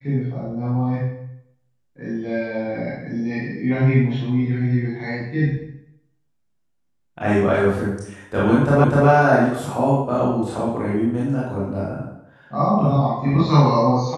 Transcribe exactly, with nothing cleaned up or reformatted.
كده فاللي هو إيه، ال- اللي يروح يجيب مشاوير، يروح يجيب الحاجات كده. ايوه ايوه فهمت. طب وانت بقى انت بقى ليك صحاب بقى وصحابك قريبين منك ولا؟ اه ولا طبعا في، بص هو هو